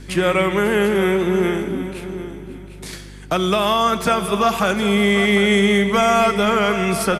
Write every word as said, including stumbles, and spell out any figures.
كرمك ألا تفضحني بعد أن